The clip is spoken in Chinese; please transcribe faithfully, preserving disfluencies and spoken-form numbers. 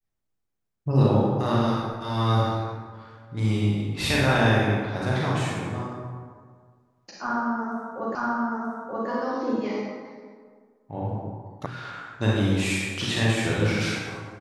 Hello，呃呃，你现在还在上学吗？啊，我刚刚毕业。哦，那你学之前学的是什么？